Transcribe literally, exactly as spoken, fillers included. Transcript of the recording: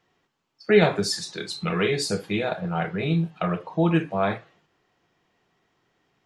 Three other sisters, Maria, Sophia, and Irene, are recorded by